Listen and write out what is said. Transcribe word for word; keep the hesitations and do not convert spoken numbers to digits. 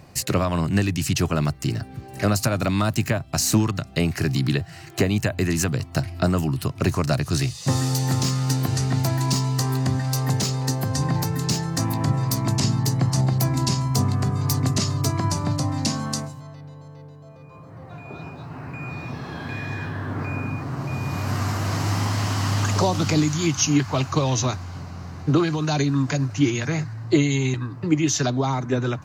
si trovavano nell'edificio quella mattina. È una storia drammatica, assurda e incredibile che Anita ed Elisabetta hanno voluto ricordare così. Ricordo che alle dieci e qualcosa dovevo andare in un cantiere e mi disse la guardia della